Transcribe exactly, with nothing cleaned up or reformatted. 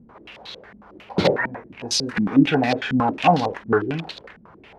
This is the international unlocked version.